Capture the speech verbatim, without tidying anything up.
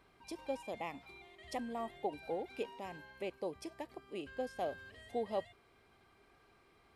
chức cơ sở Đảng, chăm lo củng cố kiện toàn về tổ chức các cấp ủy cơ sở phù hợp